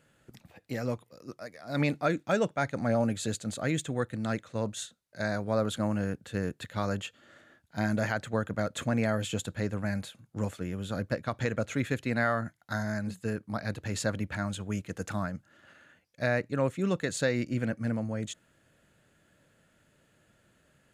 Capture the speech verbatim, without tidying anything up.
Yeah, look, I mean, I, I look back at my own existence. I used to work in nightclubs uh, while I was going to, to, to college, and I had to work about twenty hours just to pay the rent, roughly. It was I got paid about three fifty an hour, and the, I had to pay seventy pounds a week at the time. Uh, you know, if you look at, say, even at minimum wage,